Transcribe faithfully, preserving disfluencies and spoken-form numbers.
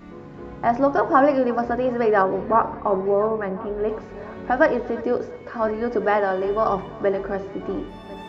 As local public universities make their mark on world ranking leagues, private institutes continue to bear the label of mediocrity.